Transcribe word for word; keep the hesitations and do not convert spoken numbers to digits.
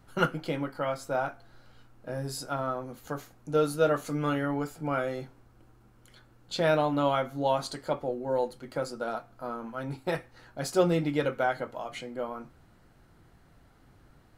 and I came across that. As um, for those that are familiar with my channel know, I've lost a couple worlds because of that. Um, I, I still need to get a backup option going.